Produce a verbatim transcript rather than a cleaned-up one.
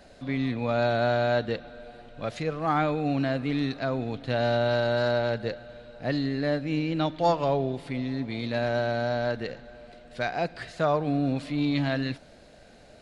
بالواد وفرعون ذي الأوتاد الذين طغوا في البلاد فأكثروا فيها الفساد